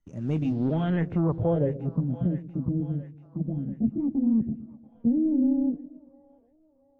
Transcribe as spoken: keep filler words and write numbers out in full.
and maybe one or two reporters become a push to do it. It's not going to happen.